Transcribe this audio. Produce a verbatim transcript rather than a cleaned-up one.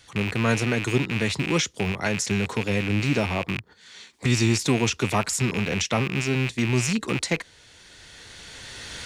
und gemeinsam ergründen, welchen Ursprung einzelne Choräle und Lieder haben, wie sie historisch gewachsen und entstanden sind, wie Musik und Text